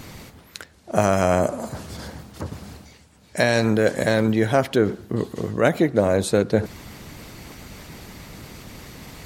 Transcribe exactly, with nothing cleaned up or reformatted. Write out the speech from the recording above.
Uh, and and you have to recognize that the,